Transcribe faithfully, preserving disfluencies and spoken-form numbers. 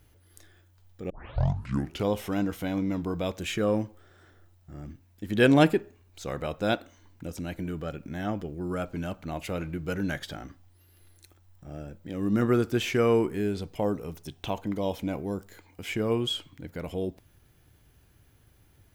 But uh, you'll tell a friend or family member about the show. Um, if you didn't like it, sorry about that. Nothing I can do about it now, but we're wrapping up, and I'll try to do better next time. Uh, you know, remember that this show is a part of the Talkin' Golf network of shows. They've got a whole